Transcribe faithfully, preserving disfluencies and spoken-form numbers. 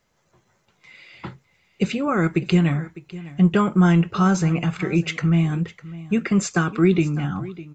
If you are a beginner and don't mind pausing after each command, you can stop reading now.